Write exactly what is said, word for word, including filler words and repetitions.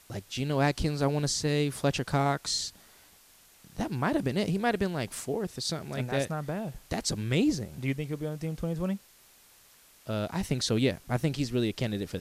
like Geno Atkins, I want to say, Fletcher Cox. That might have been it. He might have been like fourth or something like and that's that. That's not bad. That's amazing. Do you think he'll be on the team twenty twenty? Uh, I think so, yeah. I think he's really a candidate for